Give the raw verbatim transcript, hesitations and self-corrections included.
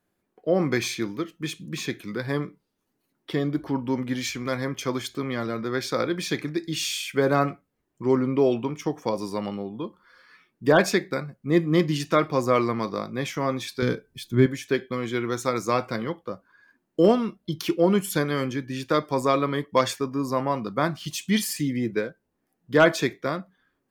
on beş yıldır bir, bir şekilde hem kendi kurduğum girişimler hem çalıştığım yerlerde vesaire bir şekilde işveren rolünde olduğum çok fazla zaman oldu. Gerçekten ne, ne dijital pazarlamada ne şu an işte işte Web üç teknolojileri vesaire zaten yok da on iki on üç sene önce dijital pazarlama ilk başladığı zaman da ben hiçbir C V'de gerçekten